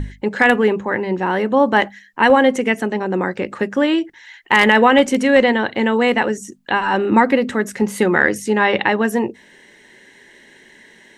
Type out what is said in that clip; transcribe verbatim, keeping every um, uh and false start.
incredibly important and valuable, but I wanted to get something on the market quickly. And I wanted to do it in a in a way that was um, marketed towards consumers. You know, I, I wasn't